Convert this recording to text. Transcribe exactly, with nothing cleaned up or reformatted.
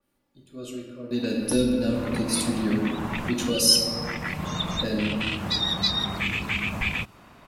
It was recorded at Dub Narcotic Studio, which was then